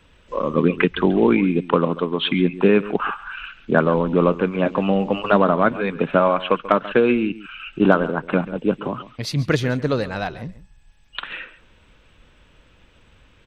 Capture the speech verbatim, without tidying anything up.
lo bien que estuvo, y después los otros dos siguientes, uf, ya lo, yo lo temía como, como una barabanda, empezaba a soltarse y, y la verdad es que las metía todas. Es impresionante lo de Nadal, ¿eh?